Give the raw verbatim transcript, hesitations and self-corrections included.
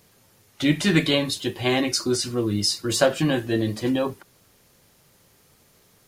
Due to the game's Japan exclusive release, reception of the Nintendo